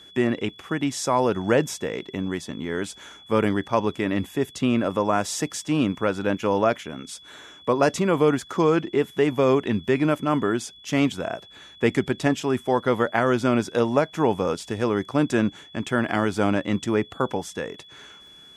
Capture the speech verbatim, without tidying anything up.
been a pretty solid red state in recent years, voting Republican in fifteen of the last sixteen presidential elections. But Latino voters could, if they vote in big enough numbers, change that. They could potentially fork over Arizona's electoral votes to Hillary Clinton and turn Arizona into a purple state.